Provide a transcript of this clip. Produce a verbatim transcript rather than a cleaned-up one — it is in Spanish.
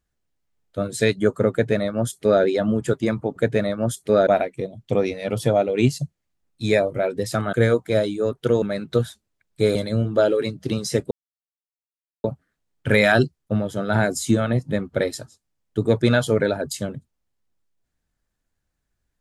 Entonces, yo creo que tenemos todavía mucho tiempo que tenemos todavía para que nuestro dinero se valorice y ahorrar de esa manera. Creo que hay otros momentos que tienen un valor intrínseco real, como son las acciones de empresas. ¿Tú qué opinas sobre las acciones?